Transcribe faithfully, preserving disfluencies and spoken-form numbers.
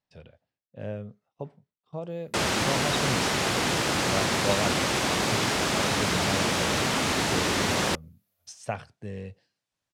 تره. خب کار راحت نیست واقعا سخت